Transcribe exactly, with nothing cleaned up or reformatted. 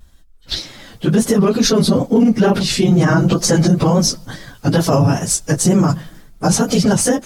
Du bist ja wirklich schon so unglaublich vielen Jahren Dozentin bei uns an der V H S. Erzähl mal, was hat dich nach Selbst